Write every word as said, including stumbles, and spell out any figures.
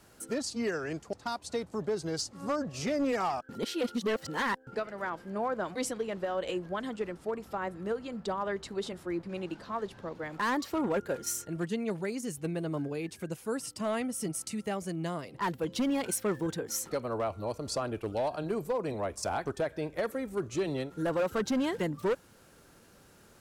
This year in top state for business, Virginia. Governor Ralph Northam recently unveiled a one hundred forty-five million dollars tuition-free community college program. And for workers. And Virginia raises the minimum wage for the first time since two thousand nine. And Virginia is for voters. Governor Ralph Northam signed into law a new Voting Rights Act protecting every Virginian. Lover of Virginia? Then vote.